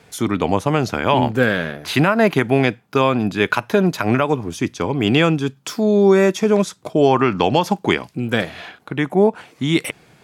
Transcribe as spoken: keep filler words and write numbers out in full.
수를 넘어서면서요. 네. 지난해 개봉했던 이제 같은 장르라고도 볼 수 있죠. 미니언즈 투의 최종 스코어를 넘어섰고요. 네. 그리고 이